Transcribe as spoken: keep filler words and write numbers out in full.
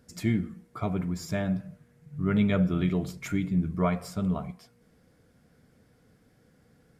too, covered with sand, running up the little street in the bright sunlight.